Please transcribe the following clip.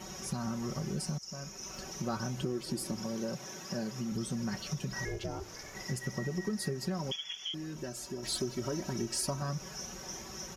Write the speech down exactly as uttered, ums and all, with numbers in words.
سرهم روی iOS هستن و همینطور سیستم های ویندوز و مک میتونید همینجا استفاده بکنید. سرویس های آموزشی دستیار صوتی های الکسا هم